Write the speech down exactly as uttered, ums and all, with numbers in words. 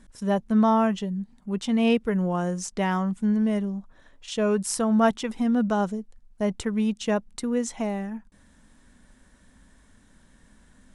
so that the margin, which an apron was down from the middle, showed so much of him above it that to reach up to his hair